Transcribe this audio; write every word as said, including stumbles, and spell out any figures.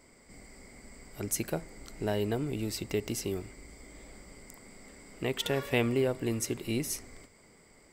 अलसिका Linum यूसिटेटिसिमम। Next है family of linseed is